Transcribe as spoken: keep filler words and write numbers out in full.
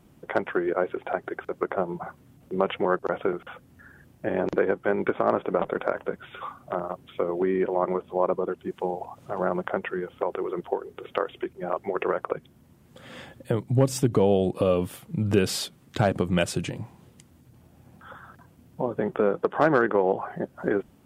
country, ISIS tactics have become much more aggressive, and they have been dishonest about their tactics. Uh, so we, along with a lot of other people around the country, have felt it was important to start speaking out more directly. And what's the goal of this type of messaging? Well, I think the, the primary goal is